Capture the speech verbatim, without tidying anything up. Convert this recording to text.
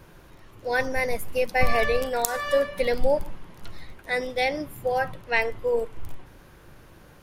One man escaped by heading north to Tillamook and then Fort Vancouver.